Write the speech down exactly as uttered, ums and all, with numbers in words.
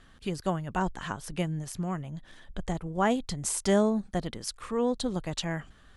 He is going about the house again this morning, but that white and still that it is cruel to look at her.